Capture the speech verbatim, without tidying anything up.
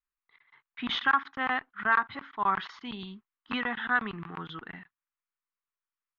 پیشرفت رپ فارسی گیر همین موضوعه